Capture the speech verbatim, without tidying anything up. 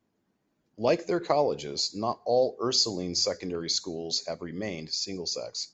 Like their colleges, not all Ursuline secondary schools have remained single-sex.